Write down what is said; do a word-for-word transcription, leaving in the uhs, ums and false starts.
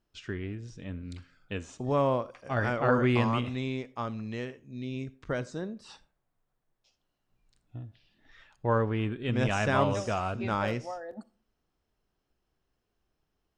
industries in is well are, uh, are we omni in the, omnipresent yeah. or are we in I mean, the eyeball of God? Nice.